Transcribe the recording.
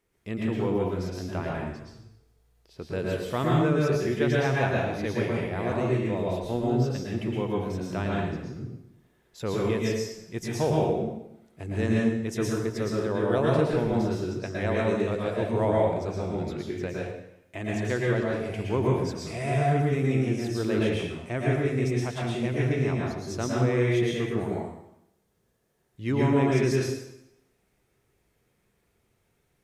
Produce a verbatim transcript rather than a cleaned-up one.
interwovens and dynamism. So that from those, if you just have that, you say, wait, reality involves wholeness and interwovens and dynamism. So it's it's whole, and then it's a it's a there are relative wholenesses and reality overall is a wholeness, we could say, and it's characterized by interwovens. Everything is relational. Everything is touching everything else in some way, shape, or form. You only exist